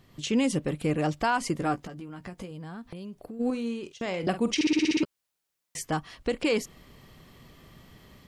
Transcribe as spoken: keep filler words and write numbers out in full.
cinese perché in realtà si tratta di una catena in cui c'è la cucina perché